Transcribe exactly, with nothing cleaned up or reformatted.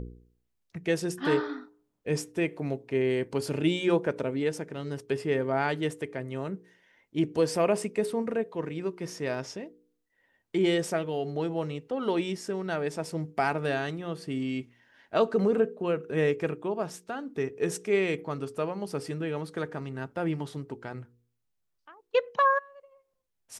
que es este, ¡Ah! este como que pues río que atraviesa, creando una especie de valle, este cañón. Y pues ahora sí que es un recorrido que se hace y es algo muy bonito. Lo hice una vez hace un par de años y algo que muy recuer- eh, que recuerdo bastante es que cuando estábamos haciendo, digamos que la caminata, vimos un tucán. ¡Qué padre!